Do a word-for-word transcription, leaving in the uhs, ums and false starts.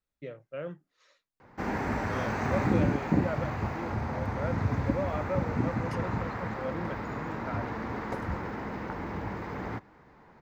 فيها، فاهم؟ برضه يعني في آباء كتير وأمهات بيطلعوا أعدائهم وأمهاتهم وهم لسه أصلا صغيرين محتاجين التعليم.